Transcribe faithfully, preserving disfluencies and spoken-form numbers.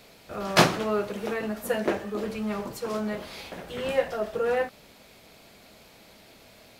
в торгівельних центрах благодійні аукціони і проект